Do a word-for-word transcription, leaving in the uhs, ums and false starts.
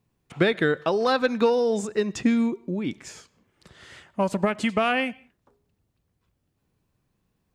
Baker, eleven goals in two weeks. Also brought to you by